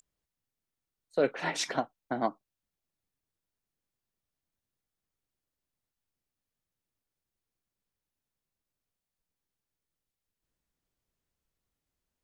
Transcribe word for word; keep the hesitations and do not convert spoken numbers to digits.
それくらいしか。